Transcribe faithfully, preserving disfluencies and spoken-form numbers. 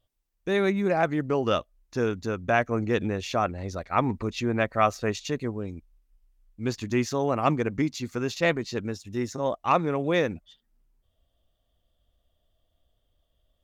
Anyway, you have your build up to, to Backlund getting this shot. And he's like, I'm going to put you in that crossface chicken wing, Mister Diesel, and I'm going to beat you for this championship, Mister Diesel. I'm going to win.